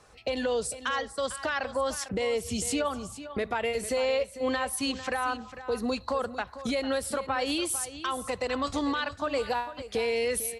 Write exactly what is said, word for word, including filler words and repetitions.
en los altos cargos de decisión. Me parece una cifra pues muy corta. Y en nuestro país, aunque tenemos un marco legal que es